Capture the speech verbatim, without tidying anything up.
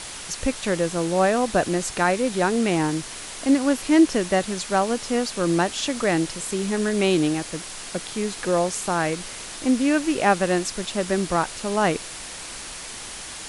is pictured as a loyal but misguided young man, and it was hinted that his relatives were much chagrined to see him remaining at the accused girl's side in view of the evidence which had been brought to light.